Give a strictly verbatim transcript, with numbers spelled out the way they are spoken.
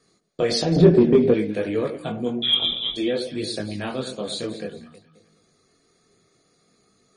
Paisatge típic de l'interior amb nombroses masies disseminades pel seu terme.